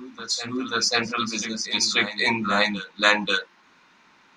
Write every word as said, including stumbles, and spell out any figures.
to the central business district in London.